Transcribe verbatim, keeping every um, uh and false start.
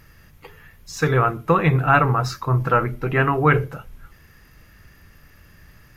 Se levantó en armas contra Victoriano Huerta.